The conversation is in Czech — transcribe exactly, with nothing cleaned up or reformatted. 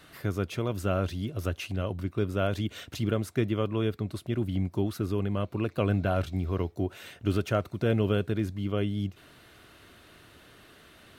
začala v září a začíná obvykle v září. Příbramské divadlo je v tomto směru výjimkou, sezóny má podle kalendářního roku. Do začátku té nové tedy zbývají